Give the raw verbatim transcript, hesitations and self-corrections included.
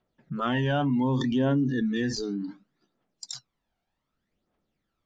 Maya, Morgan et Mason.